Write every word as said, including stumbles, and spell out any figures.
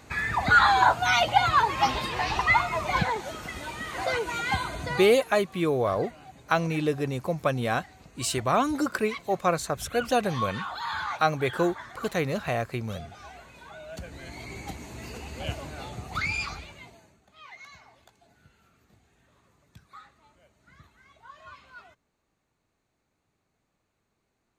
बे आइ पि अ आव आंनि लोगोनि कम्पानिया इसेबां गोख्रै अभार साब्सक्राइब जादोंमोन, आं बेखौ फोथायनो हायाखैमोन।